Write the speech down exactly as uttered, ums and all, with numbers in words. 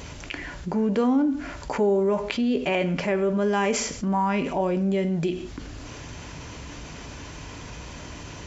Gyudon, korokke and caramelized mild onion dip.